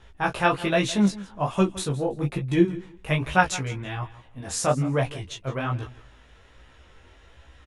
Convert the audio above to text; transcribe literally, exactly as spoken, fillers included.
Our calculations, our hopes of what we could do, came clattering now in a sudden wreckage around us.